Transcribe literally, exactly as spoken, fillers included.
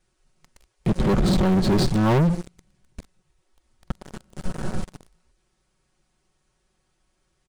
It works like this now.